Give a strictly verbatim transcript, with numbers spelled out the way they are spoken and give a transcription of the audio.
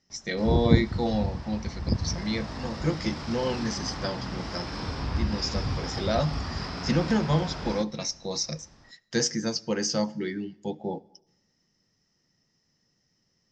Este, hoy, ¿cómo, cómo te fue con tus amigos? No, creo que no necesitamos como tanto irnos tanto por ese lado, sino que nos vamos por otras cosas. Entonces quizás por eso ha fluido un poco.